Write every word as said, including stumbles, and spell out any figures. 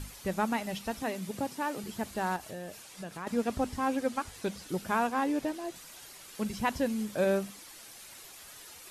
Der war mal in der Stadtteil in Wuppertal und ich habe da äh, eine Radioreportage gemacht für das Lokalradio damals. Und ich hatte einen, äh,